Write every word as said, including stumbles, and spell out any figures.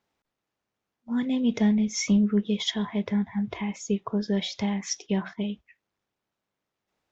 ما نمیدانستیم روی شاهدان هم تاثیر گذاشته است یا خیر.